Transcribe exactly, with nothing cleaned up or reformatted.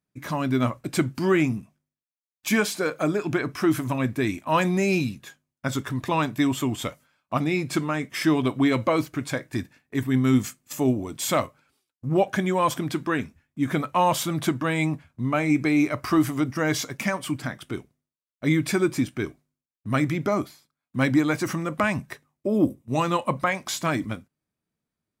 kind enough to bring just a, a little bit of proof of I D. I need, as a compliant deal sourcer, I need to make sure that we are both protected if we move forward. So what can you ask them to bring? You can ask them to bring maybe a proof of address, a council tax bill, a utilities bill, maybe both, maybe a letter from the bank, or why not a bank statement?